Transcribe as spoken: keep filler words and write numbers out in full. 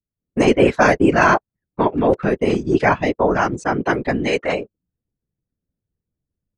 你哋快啲啦，岳母佢哋而家喺布籃站等緊你哋。